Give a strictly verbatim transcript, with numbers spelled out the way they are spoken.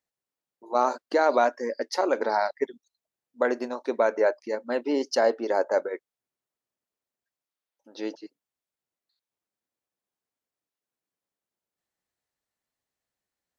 वाह क्या बात है, अच्छा लग रहा है। फिर बड़े दिनों के बाद याद किया। मैं भी चाय पी रहा था बैठ। जी जी।